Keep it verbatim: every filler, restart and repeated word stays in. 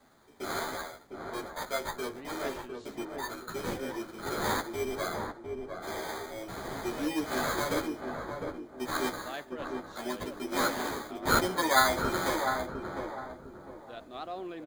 That not only